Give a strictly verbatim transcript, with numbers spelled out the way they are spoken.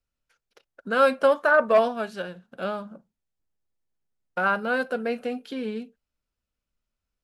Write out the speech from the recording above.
Não, então tá bom, Rogério. Ah, ah, não, eu também tenho que ir.